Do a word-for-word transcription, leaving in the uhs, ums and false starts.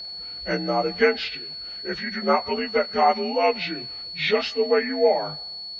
and not against you. If you do not believe that God loves you just the way you are,